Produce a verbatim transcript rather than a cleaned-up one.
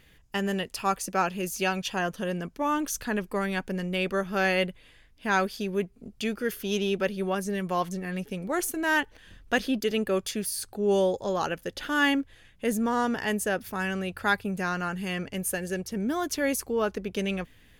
And then it talks about his young childhood in the Bronx, kind of growing up in the neighborhood, how he would do graffiti, but he wasn't involved in anything worse than that. But he didn't go to school a lot of the time. His mom ends up finally cracking down on him and sends him to military school at the beginning of